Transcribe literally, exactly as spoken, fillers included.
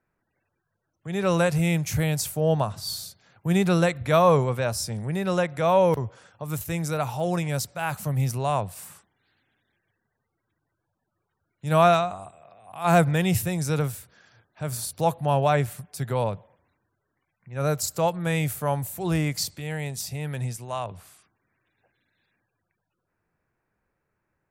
We need to let Him transform us. We need to let go of our sin. We need to let go of the things that are holding us back from His love. You know, I, I have many things that have, have blocked my way to God. You know, that stopped me from fully experiencing Him and His love.